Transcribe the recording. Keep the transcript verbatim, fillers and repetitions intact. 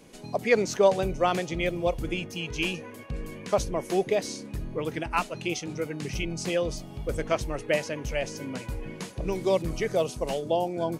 Up here in Scotland, Ram Engineering work with A T G, customer focus. We're looking at application-driven machine sales with the customer's best interests in mind. I've known Gordon Dukers for a long, long